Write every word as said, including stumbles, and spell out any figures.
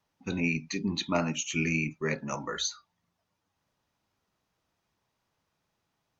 Then he didn't manage to leave red numbers.